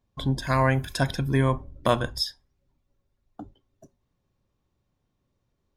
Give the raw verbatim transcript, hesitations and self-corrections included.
mountain towering protectively above it.